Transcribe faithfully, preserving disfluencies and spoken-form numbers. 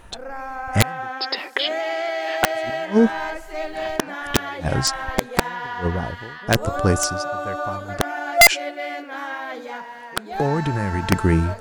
and detection, as well as arrival at the places of their final destination. Ordinary degree